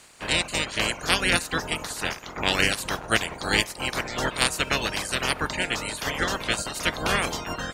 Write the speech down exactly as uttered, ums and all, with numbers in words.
A T G Polyester Ink Set. Polyester printing creates even more possibilities and opportunities for your business to grow.